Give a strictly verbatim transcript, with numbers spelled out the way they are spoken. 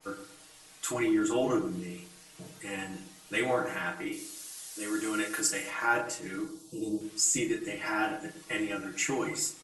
twenty years older than me, and they weren't happy. They were doing it because they had to. They didn't see that they had any other choice.